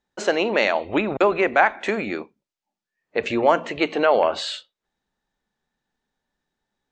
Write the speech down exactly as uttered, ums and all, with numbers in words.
us an email. We will get back to you if you want to get to know us.